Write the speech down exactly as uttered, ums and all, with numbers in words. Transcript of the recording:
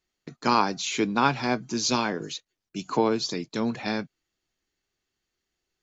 The gods should not have desires because they don't have